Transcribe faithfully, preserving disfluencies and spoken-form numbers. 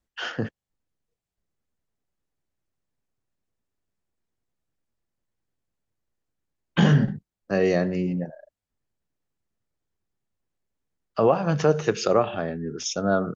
يعني هو احمد فتحي بصراحه يعني، بس انا